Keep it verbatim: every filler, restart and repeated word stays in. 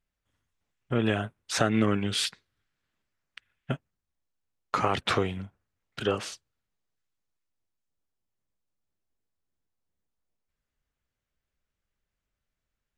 Öyle yani. Sen ne oynuyorsun? Ya, kart oyunu. Biraz.